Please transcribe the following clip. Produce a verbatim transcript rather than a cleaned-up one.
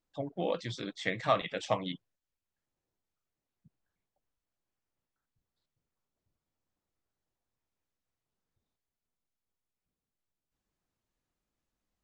通过就是全靠你的创意。